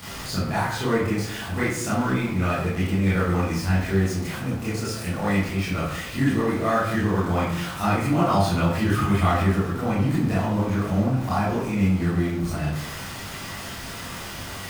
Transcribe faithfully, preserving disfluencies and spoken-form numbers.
some backstory, gives a great summary, you know, at the beginning of every one of these time periods, and kind of gives us an orientation of here's where we are, here's where we're going. Uh, if you want to also know here's where we are, here's where we're going, you can download your own Bible in a year reading plan.